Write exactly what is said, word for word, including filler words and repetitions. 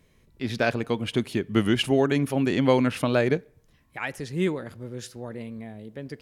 Is het eigenlijk ook een stukje bewustwording van de inwoners van Leiden? Ja, het is heel erg bewustwording. Uh, je bent natuurlijk